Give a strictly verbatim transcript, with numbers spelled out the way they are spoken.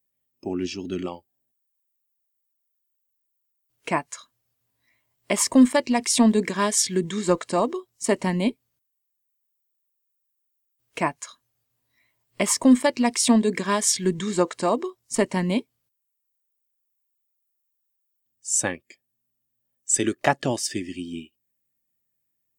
pour le jour de l'an. quatre. Est-ce qu'on fête l'Action de grâce le douze octobre, cette année? quatre. Est-ce qu'on fête l'Action de grâce le douze octobre, cette année? cinq. C'est le quatorze février.